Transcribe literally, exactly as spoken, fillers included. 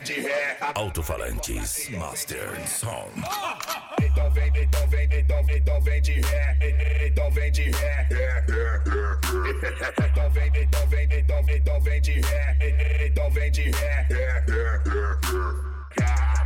Alto-falantes Master Som. Então vem, então vem, então vem, então vem de ré, então vem de ré. Então vem, então vem, então vem, então vem de ré, então vem de ré.